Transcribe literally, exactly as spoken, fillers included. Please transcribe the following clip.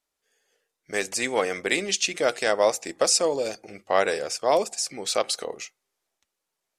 Mēs dzīvojam brīnišķīgākajā valstī pasaulē, un pārējās valstis mūs apskauž.